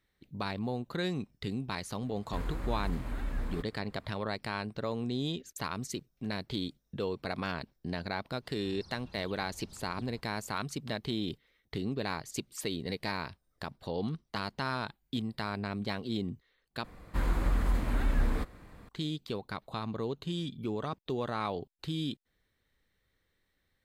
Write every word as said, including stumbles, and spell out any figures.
บ่ายโมงครึ่งถึงบ่ายสองโมงของทุกวันอยู่ด้วยกันกับทางรายการตรงนี้สามสิบนาทีโดยประมาณนะครับก็คือตั้งแต่เวลา สิบสามนาฬิกาสามสิบนาทีถึงเวลา สิบสี่นาฬิกากับผมตาต้าอินตานามยางอินกับที่เกี่ยวกับความรู้ที่อยู่รอบตัวเราที่